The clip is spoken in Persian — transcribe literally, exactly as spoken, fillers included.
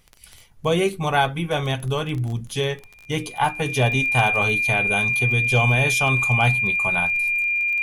با یک مربی و مقداری بودجه یک اپ جدید طراحی کردند که به جامعهشان کمک میکند.